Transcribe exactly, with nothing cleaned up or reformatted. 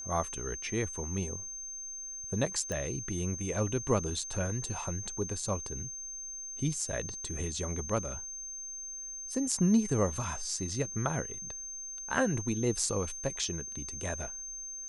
after a cheerful meal. The next day, being the elder brother's turn to hunt with the Sultan, he said to his younger brother, "Since neither of us is yet married, and we live so affectionately together,